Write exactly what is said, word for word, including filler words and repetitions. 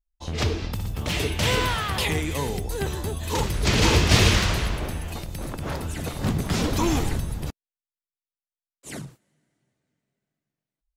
K O.